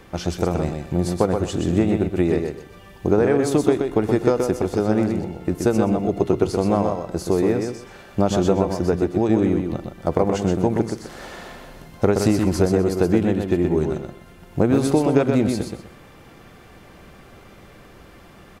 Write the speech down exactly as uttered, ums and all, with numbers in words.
нашей страны, муниципальных учреждений и предприятий. Благодаря высокой квалификации, профессионализму и ценному опыту персонала СОС в наших домах всегда тепло и уютно, а промышленный комплекс России функционирует стабильно и бесперебойно. Мы, безусловно, гордимся